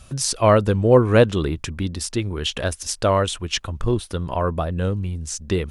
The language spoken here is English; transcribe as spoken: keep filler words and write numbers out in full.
are the more readily to be distinguished, as the stars which compose them are by no means dim.